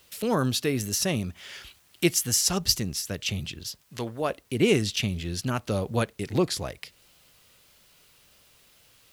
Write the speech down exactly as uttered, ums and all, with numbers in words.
form stays the same. It's the substance that changes. The what it is changes, not the what it looks like.